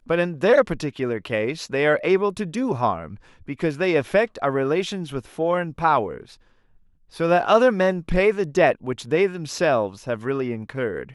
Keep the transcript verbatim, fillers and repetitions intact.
But in their particular case, they are able to do harm because they affect our relations with foreign powers, so that other men pay the debt which they themselves have really incurred.